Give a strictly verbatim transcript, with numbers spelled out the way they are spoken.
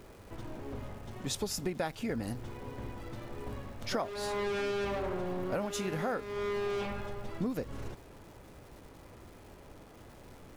You're supposed to be back here, man. Charles, I don't want you to get hurt. Move it.